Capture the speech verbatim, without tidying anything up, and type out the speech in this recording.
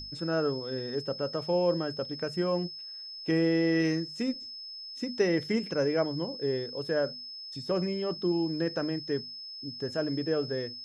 mencionado eh, esta plataforma, esta aplicación, que sí, sí te filtra, digamos, ¿no? Eh, o sea, si sos niño, tú netamente te salen videos de